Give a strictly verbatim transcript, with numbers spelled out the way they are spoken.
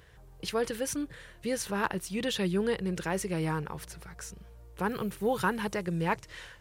Ich wollte wissen, wie es war, als jüdischer Junge in den dreißiger Jahren aufzuwachsen. Wann und woran hat er gemerkt,